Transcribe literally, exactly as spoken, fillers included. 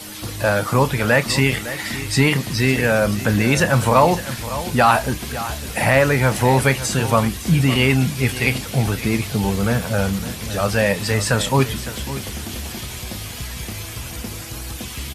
uh, grote gelijk, zeer, zeer, zeer uh, belezen en vooral ja, heilige voorvechter van iedereen heeft recht om verdedigd te worden. Hè. Uh, ja, zij, zij is zelfs ooit